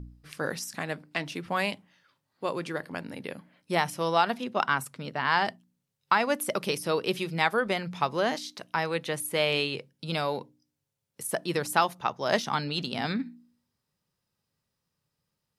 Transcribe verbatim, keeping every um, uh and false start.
first kind of entry point, what would you recommend they do? Yeah, so a lot of people ask me that. I would say, okay, so if you've never been published, I would just say, you know, either self-publish on Medium